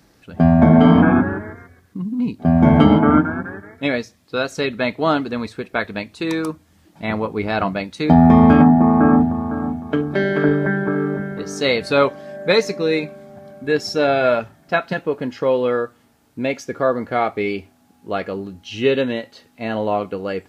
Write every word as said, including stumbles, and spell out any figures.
actually. Neat. Anyways, so that's saved bank one, but then we switch back to bank two, and what we had on bank two is saved. So basically, this uh, tap tempo controller makes the carbon copy like a legitimate analog delay